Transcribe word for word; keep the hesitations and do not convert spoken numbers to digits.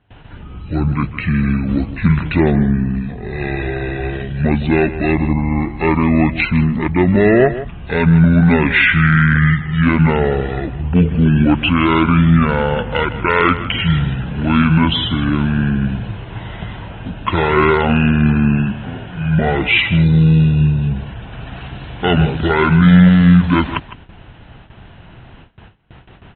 wanda ke wakiltan mazaɓar arewacin Adamawa, an nuna shi yana bugun wata yarinya a ɗaki wai na sayan kayan masu amfani da